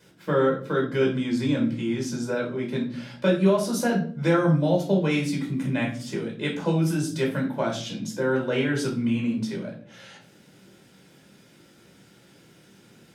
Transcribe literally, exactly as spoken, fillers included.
for for a good museum piece is that we can, but you also said there are multiple ways you can connect to it. It poses different questions. There are layers of meaning to it.